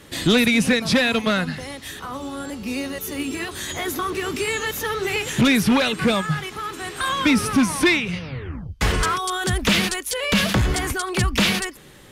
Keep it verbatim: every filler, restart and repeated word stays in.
Ladies and gentlemen, I wanna give it to you as long you give it to me. Please welcome Mister Z.